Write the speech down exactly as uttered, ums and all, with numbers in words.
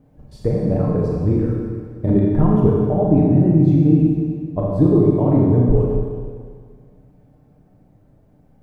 Stand out as a leader, and it comes with all the amenities you need. Auxiliary audio input,